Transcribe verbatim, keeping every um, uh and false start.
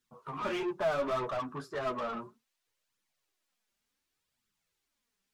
Pemerintah bang, kampusnya bang.